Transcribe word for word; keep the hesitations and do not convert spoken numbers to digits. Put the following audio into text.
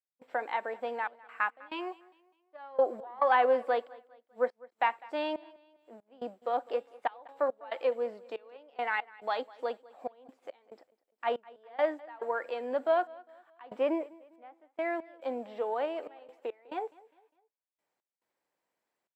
from everything that was happening. So while I was like respecting the book itself for what it was doing, and I liked like points and ideas that were in the book, I didn't necessarily enjoy my experience.